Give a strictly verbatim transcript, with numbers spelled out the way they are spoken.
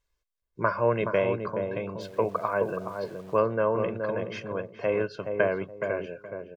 Mahoney Bay contains Oak Island, well known in connection with tales of buried treasure.